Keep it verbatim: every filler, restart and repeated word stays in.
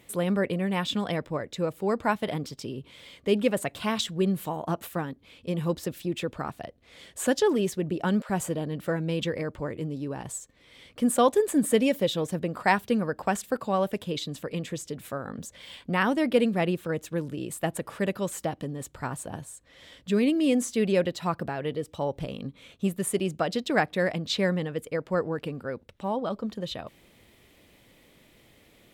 Lambert International Airport to a for-profit entity, they'd give us a cash windfall up front in hopes of future profit. Such a lease would be unprecedented for a major airport in the U S. Consultants and city officials have been crafting a request for qualifications for interested firms. Now they're getting ready for its release. That's a critical step in this process. Joining me in studio to talk about it is Paul Payne. He's the city's budget director and chairman of its airport working group. Paul, welcome to the show.